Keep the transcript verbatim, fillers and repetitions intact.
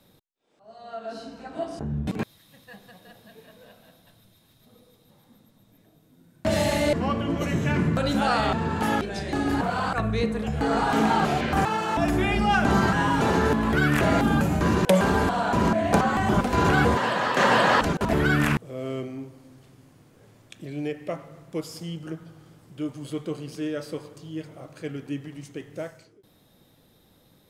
On y va. Kan beter. Euh, il n'est pas possible de vous autoriser à sortir après le début du spectacle.